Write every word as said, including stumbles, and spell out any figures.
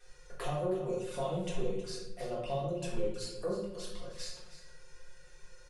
covered with fine twigs, and upon the twigs earth was placed.